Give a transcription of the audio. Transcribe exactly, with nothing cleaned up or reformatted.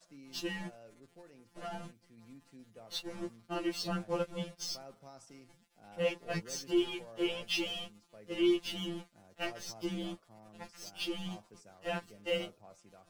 these uh, recordings by going to youtube dot com understand what it means. Cloud Posse. Uh, K X D A G A G X D X G F A